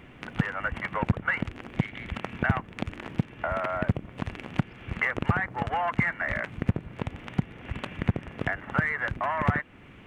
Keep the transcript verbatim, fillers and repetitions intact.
That's it, unless you vote with me. Now, uh, if Mike will walk in there and say that, all right,